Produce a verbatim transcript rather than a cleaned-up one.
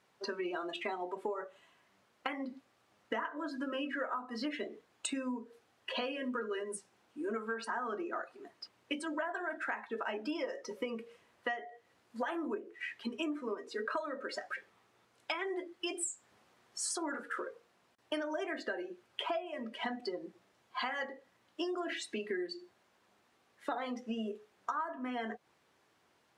activity on this channel before, and that was the major opposition to Kay and Berlin's universality argument. It's a rather attractive idea to think that language can influence your color perception. And it's sort of true. In a later study, Kay and Kempton had English speakers find the odd man